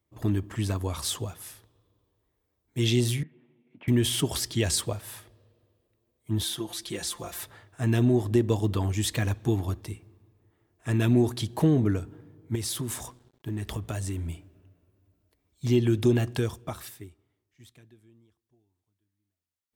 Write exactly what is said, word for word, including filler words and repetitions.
pour ne plus avoir soif. Mais Jésus est une source qui a soif, une source qui a soif, un amour débordant jusqu'à la pauvreté, un amour qui comble mais souffre de n'être pas aimé. Il est le donateur parfait jusqu'à devenir